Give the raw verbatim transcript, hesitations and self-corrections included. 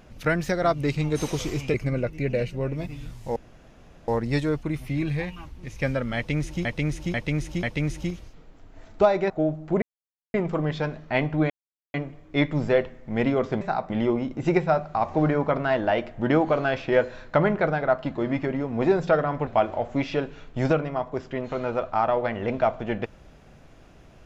Front से अगर आप देखेंगे तो कुछ इस देखने में लगती है डैशबोर्ड में। और, और ये जो है पूरी फील है इसके अंदर मैटिंग्स की मैटिंग्स की मैटिंग्स की मैटिंग्स की तो आई गेस को पूरी information and to and A to Z मेरी ओर से आप मिली होगी। इसी के साथ आपको वीडियो करना है लाइक, वीडियो करना है शेयर, कमेंट करना है अगर आपकी कोई भी क्वेरी हो। मुझे इंस्टाग्राम पर पाल ऑफिशियल यूजर नेम आपको स्क्रीन पर नजर आ रहा होगा एंड लिंक आपको जो